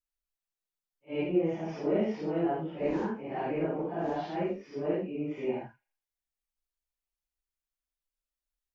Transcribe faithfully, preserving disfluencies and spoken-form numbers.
Egin ezazue zuen aduzkena eta gero bota lasai zuen iritzia.